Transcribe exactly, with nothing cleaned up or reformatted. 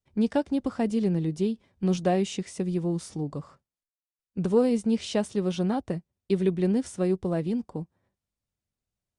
никак не походили на людей, нуждающихся в его услугах. Двое из них счастливо женаты и влюблены в свою половинку,